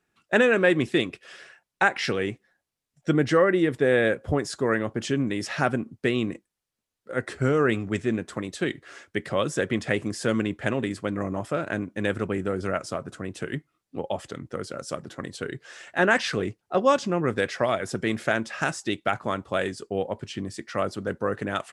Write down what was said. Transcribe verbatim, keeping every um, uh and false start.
And then it made me think, actually, the majority of their point scoring opportunities haven't been occurring within the twenty-two because they've been taking so many penalties when they're on offer, and inevitably those are outside the twenty-two. Well, often those are outside the twenty-two. And actually, a large number of their tries have been fantastic backline plays or opportunistic tries where they've broken out